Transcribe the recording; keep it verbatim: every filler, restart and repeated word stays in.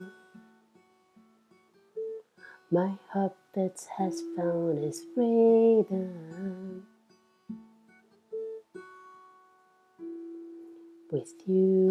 My heart that has found its freedom with you.